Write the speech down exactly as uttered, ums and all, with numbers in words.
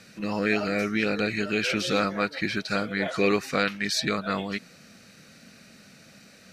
نهای غربی علیه قشر و زحمتکش تعمیرکار و فنی سیاهنمایی